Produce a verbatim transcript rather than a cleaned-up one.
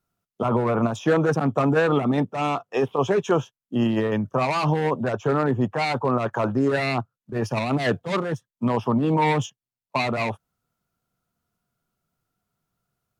La Gobernación de Santander lamenta estos hechos y en trabajo de acción unificada con la Alcaldía de Sabana de Torres nos unimos para